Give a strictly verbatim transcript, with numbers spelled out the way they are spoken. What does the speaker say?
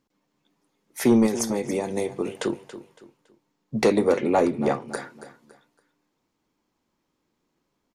Females may be unable to deliver live young.